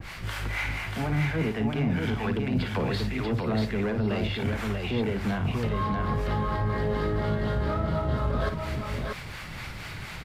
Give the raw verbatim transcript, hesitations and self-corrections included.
When I heard it again with the Beach Boys, it was like a revelation. Here it is now. Here it is now.